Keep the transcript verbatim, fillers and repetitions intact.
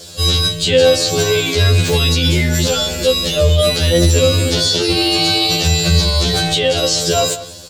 Just lay your pointy ears on the pillow and go to sleep. Just a